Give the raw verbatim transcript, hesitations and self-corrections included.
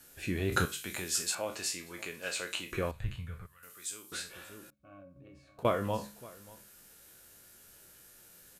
a few hiccups because it's hard to see Wigan, uh, sorry, Q P R picking up a run of results. Um, it's quite remarkable.